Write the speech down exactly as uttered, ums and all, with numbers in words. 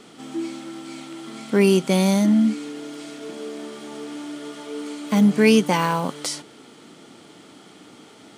Breathe in and breathe out.